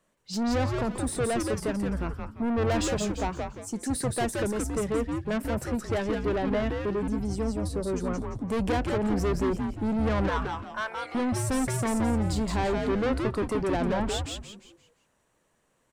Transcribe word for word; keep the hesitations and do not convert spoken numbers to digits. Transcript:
J'ignore quand tout cela se terminera. Nous ne lâcherons pas. Si tout se passe comme espéré, l'infanterie qui arrive de la mer et les divisions vont se rejoindre. Des gars pour nous aider, il y en a. un million cinq cent mille djihad de l'autre côté de la Manche.